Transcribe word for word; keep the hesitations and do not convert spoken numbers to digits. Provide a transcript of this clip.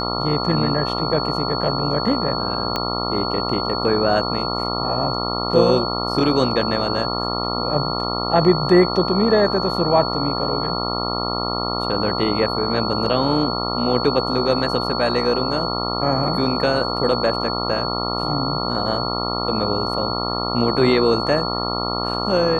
ये film industry का किसी का कर दूंगा, ठीक है? ठीक है ठीक है, कोई बात नहीं। हाँ तो शुरू कौन करने वाला है? अब अभी देख तो तुम ही रहे थे, तो शुरुआत तुम ही करोगे। चलो ठीक है, फिर मैं बन रहा हूँ मोटू पतलू का, मैं सबसे पहले करूँगा क्योंकि उनका थोड़ा बेस्ट लगता है। हाँ तो मैं बोलता हूँ, मोटू ये बोलता है,